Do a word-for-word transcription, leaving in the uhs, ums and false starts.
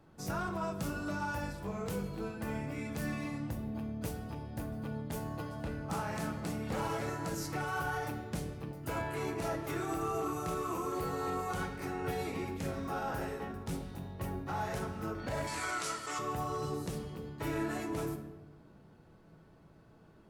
Some of the lies worth believing. I am the eye in the sky, looking at you. I can read your mind. I am the maker of fools, dealing with